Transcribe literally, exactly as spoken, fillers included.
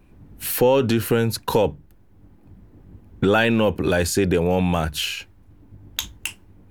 four different cup line up like say they wan match.